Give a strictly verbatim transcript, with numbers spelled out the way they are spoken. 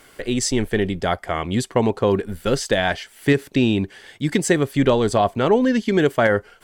A C Infinity dot com. Use promo code the stash fifteen. You can save a few dollars off not only the humidifier,